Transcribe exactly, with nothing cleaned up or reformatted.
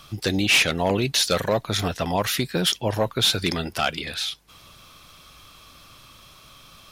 Poden contenir xenòlits de roques metamòrfiques o roques sedimentàries.